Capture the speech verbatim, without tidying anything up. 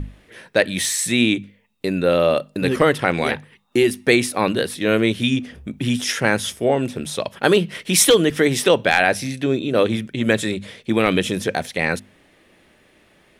that you see in the in the, the current timeline yeah. is based on this. You know what I mean? He he transformed himself. I mean, he's still Nick Fury. He's still a badass. He's doing, you know, he's, he mentioned he, he went on missions to Afghanistan.